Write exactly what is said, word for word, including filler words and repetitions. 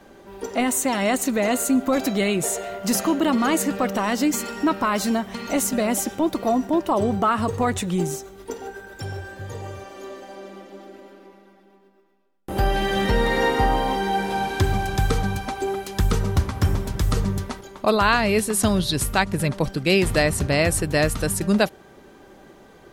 Essa é a S B S em português. Descubra mais reportagens na página sbs.com.au barra português. Olá, esses são os destaques em português da S B S desta segunda-feira.